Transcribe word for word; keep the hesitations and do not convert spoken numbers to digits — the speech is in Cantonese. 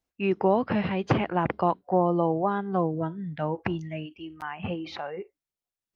如果佢喺赤鱲角過路灣路搵唔到便利店買汽水